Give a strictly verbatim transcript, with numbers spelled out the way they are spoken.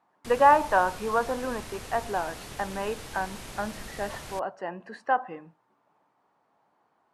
The guy thought he was a lunatic at large and made an unsuccessful attempt to stop him.